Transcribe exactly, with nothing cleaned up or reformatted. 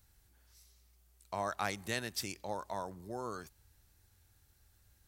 our identity or our worth